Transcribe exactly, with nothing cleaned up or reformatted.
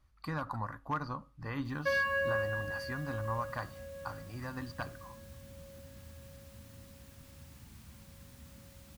Queda como recuerdo de ellos la denominación de la nueva calle, Avenida del Talgo.